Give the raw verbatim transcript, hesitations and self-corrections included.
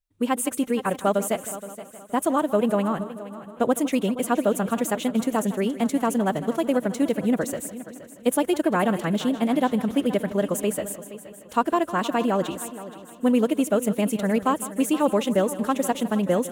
We had sixty-three out of twelve oh six. That's a lot of voting going on. But what's intriguing is how the votes on contraception in two thousand three and two thousand eleven looked like they were from two different universes. It's like they took a ride on a time machine and ended up in completely different political spaces. Talk about a clash of ideologies. When we look at these votes in fancy ternary plots, we see how abortion bills and contraception funding bills